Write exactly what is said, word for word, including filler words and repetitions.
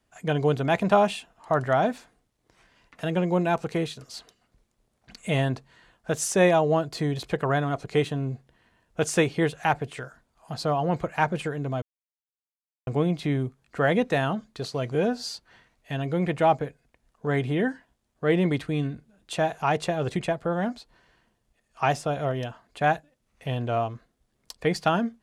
I'm going to go into Macintosh, hard drive, and I'm going to go into applications. And let's say I want to just pick a random application. Let's say here's Aperture. So I want to put Aperture into my, I'm going to drag it down just like this, and I'm going to drop it right here, right in between chat, iChat, or the two chat programs, iSight, or yeah, chat and um, FaceTime.